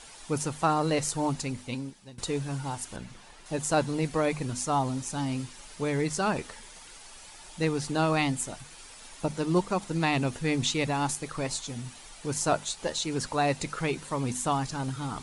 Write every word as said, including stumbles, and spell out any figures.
was a far less haunting thing than to her husband, had suddenly broken the silence, saying, "Where is Oak?" There was no answer, but the look of the man of whom she had asked the question was such that she was glad to creep from his sight unharmed.